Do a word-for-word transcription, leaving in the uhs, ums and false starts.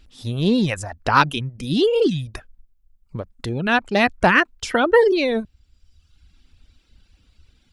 He is a dog indeed. But do not let that trouble you.